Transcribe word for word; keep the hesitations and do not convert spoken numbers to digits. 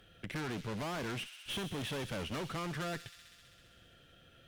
security providers. SimpliSafe has no contract